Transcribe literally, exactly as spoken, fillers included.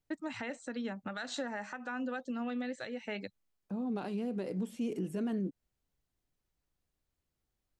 رتم الحياة السريع ما بقاش حد عنده وقت ان هو يمارس اي حاجة. اه، ما هي بقى- بصي الزمن